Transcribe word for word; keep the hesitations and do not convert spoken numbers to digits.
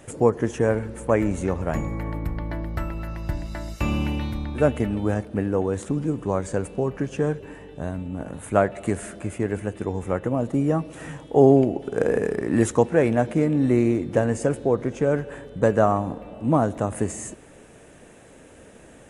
f'portraiture f'pajjiżi oħrajn. Dan kien wieħed mill-ewwel studju dwar self-portraiture fl-art kif kif jirrifletti ruħu fl-arti Maltija u li skoprejna kien li dan is-self-portraiture beda Malta fis